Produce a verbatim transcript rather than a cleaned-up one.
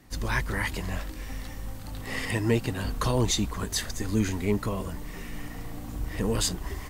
It's Black Rack and, uh, and making a calling sequence with the illusion game call, and it wasn't